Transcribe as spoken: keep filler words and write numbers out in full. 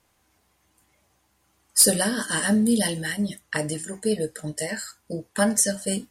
Cela a amené l'Allemagne à développer le Panther ou Panzerv.